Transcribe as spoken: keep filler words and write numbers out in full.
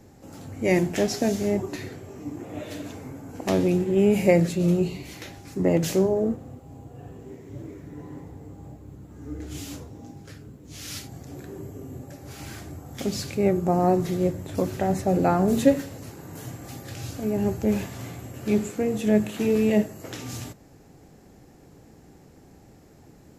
ये एंट्रेंस का गेट और ये है जी बेडरूम। उसके बाद ये छोटा सा लाउंज है, यहाँ पे ये फ्रिज रखी हुई है।